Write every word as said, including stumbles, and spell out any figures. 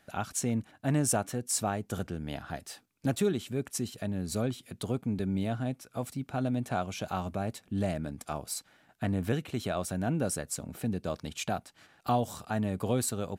achtzehn eine satte Zweidrittelmehrheit. Natürlich wirkt sich eine solch erdrückende Mehrheit auf die parlamentarische Arbeit lähmend aus. Eine wirkliche Auseinandersetzung findet dort nicht statt. Auch eine größere